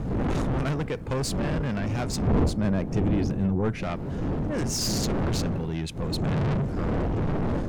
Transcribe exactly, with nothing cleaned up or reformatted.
when I look at Postman, and I have some Postman activities in the workshop, it's super simple to use Postman.